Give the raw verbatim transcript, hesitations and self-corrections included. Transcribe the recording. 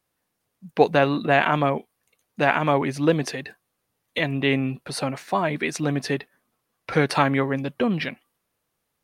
but their their ammo their ammo is limited, and in Persona five it's limited per time you're in the dungeon.